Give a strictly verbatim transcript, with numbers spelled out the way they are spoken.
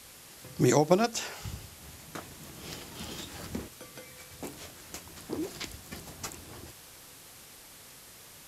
Let me open it.